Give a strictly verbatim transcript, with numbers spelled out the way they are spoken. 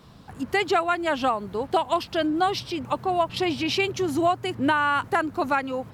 I te działania rządu to oszczędności około sześćdziesiąt złotych na tankowaniu